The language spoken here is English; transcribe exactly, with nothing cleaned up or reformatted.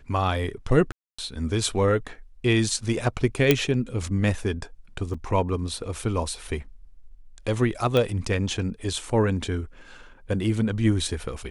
My purpose in this work is the application of method to the problems of philosophy. Every other intention is foreign to and even abusive of it.